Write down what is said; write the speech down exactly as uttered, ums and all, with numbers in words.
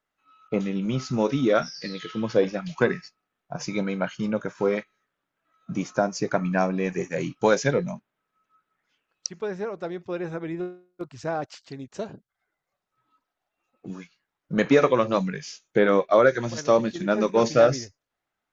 en el mismo día en el que fuimos a Islas Mujeres. Así que me imagino que fue distancia caminable desde ahí. ¿Puede ser o no? Sí puede ser, o también podrías haber ido quizá a Chichen Itza. Uy, me pierdo con los nombres, pero ahora que me has Bueno, estado Chichen Itza mencionando es una pirámide. cosas,